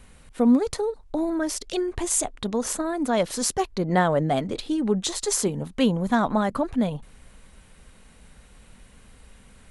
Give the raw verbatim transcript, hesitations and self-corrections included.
From little, almost imperceptible signs I have suspected now and then that he would just as soon have been without my company.